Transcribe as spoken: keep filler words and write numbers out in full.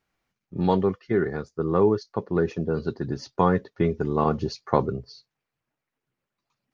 Mondulkiri has the lowest population density despite being the largest province.